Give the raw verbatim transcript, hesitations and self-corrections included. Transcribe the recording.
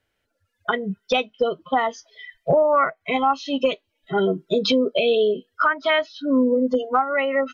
on Dead Goat class, or and also you get um, into a contest who wins a moderator